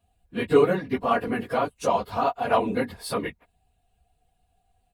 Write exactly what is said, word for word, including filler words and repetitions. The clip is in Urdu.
لٹورل ڈپارٹمنٹ کا چوتھا اراؤنڈڈ سمٹ